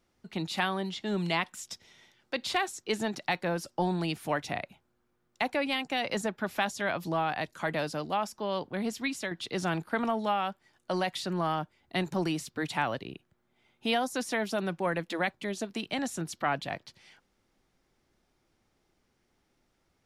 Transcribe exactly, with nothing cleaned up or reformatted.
Who can challenge whom next? But chess isn't Echo's only forte. Echo Yanka is a professor of law at Cardozo Law School, where his research is on criminal law, election law, and police brutality. He also serves on the board of directors of the Innocence Project,